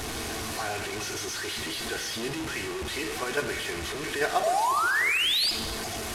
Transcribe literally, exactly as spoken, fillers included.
Allerdings ist es richtig, dass hier die Priorität bei der Bekämpfung der Arbeitslosigkeit liegt.